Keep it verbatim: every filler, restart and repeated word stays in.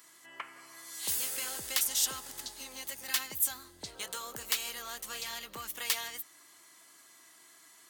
Я пела песни шепотом, и мне так нравится. Я долго верила, твоя любовь проявит.